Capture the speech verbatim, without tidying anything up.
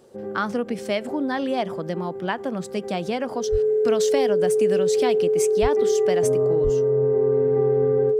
Άνθρωποι φεύγουν, άλλοι έρχονται, μα ο πλάτανος στέκει αγέροχος, προσφέροντας τη δροσιά και τη σκιά του στους περαστικούς.